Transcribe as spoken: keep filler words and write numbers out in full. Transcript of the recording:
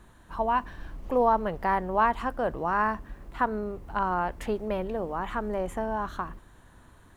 เพราะว่ากลัวเหมือนกันว่าถ้าเกิดว่าทำเอ่อทรีทเมนต์หรือว่าทำเลเซอร์อะค่ะ